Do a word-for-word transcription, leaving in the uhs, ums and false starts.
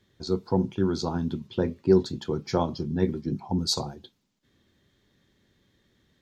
Kaiser promptly resigned and pled guilty to a charge of negligent homicide.